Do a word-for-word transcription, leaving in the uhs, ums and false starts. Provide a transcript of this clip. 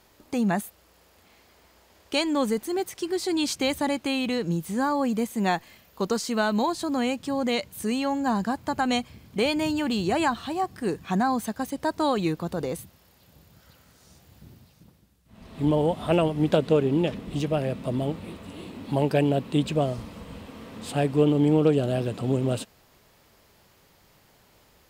っています。県の絶滅危惧種に指定されている水葵ですが、今年は猛暑の影響で水温が上がったため、例年よりやや早く花を咲かせたということです。今花を見た通りにね、一番やっぱ 満, 満開になって一番最高の見頃じゃないかと思います。